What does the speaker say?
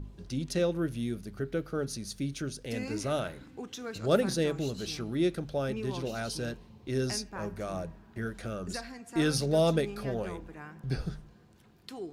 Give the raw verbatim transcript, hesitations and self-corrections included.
A detailed review of the cryptocurrency's features and design. One example of a Sharia-compliant digital asset is, oh God, here it comes, Islamic coin.